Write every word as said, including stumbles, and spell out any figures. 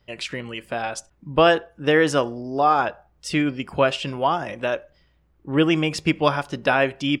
extremely fast. But there is a lot to the question why that really makes people have to dive deep